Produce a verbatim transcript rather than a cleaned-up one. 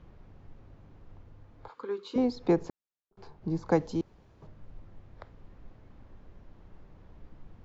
включи спецэффект дискотеки